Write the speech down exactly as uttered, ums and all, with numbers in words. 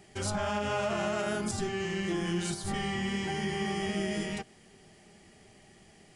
His hands, his feet.